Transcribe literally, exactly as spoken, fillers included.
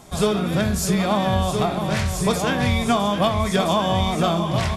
زلف سیاه حسین آقای عالم